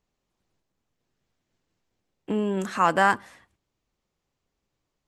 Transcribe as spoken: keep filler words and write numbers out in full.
嗯，好的。